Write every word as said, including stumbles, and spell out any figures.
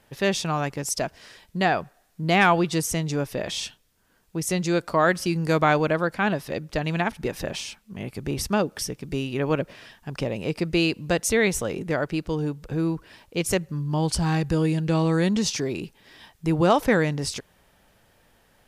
fish and all that good stuff. No, now we just send you a fish. We send you a card so you can go buy whatever kind of fish. It doesn't even have to be a fish. I mean, it could be smokes. It could be, you know, whatever. I'm kidding. It could be, but seriously, there are people who, who it's a multi-billion dollar industry. The welfare industry.